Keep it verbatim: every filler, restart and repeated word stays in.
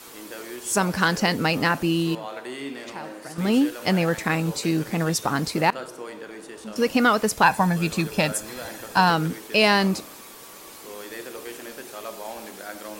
some content might not be child-friendly, and they were trying to kind of respond to that. So they came out with this platform of YouTube Kids. Um, and